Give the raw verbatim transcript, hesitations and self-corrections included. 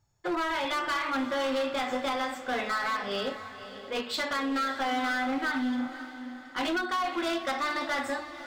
तुम्हाला याला काय म्हणतोय हे त्याचं त्यालाच कळणार आहे, प्रेक्षकांना कळणार नाही. आणि मग काय पुढे कथानकाचं